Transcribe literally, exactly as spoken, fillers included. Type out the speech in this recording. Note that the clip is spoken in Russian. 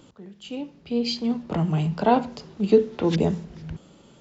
включи песню про майнкрафт в ютубе